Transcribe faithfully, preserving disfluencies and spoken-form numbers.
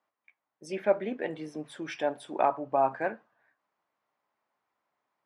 Sie verblieb in diesem Zustand zu Abu Bakr.